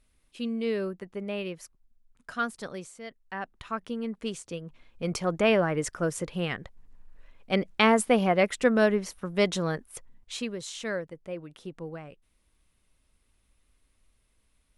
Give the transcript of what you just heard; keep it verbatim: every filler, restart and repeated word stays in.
She knew that the natives constantly sit up talking and feasting until daylight is close at hand. And as they had extra motives for vigilance, she was sure that they would keep away.